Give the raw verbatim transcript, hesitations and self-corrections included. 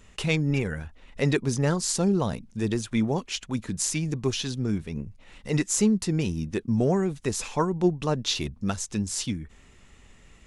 came nearer, and it was now so light that as we watched we could see the bushes moving, and it seemed to me that more of this horrible bloodshed must ensue.